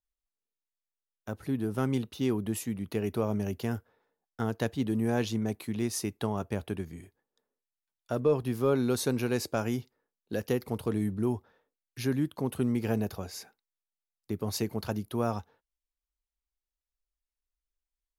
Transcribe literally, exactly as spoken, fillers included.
À plus de vingt mille pieds au-dessus du territoire américain, un tapis de nuages immaculés s'étend à perte de vue. À bord du vol Los Angeles-Paris, la tête contre le hublot, je lutte contre une migraine atroce. Des pensées contradictoires